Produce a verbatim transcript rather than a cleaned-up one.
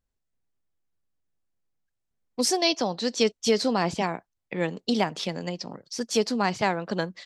不是那种就是接接触马来西亚人一两天的那种人，是接触马来西亚人可能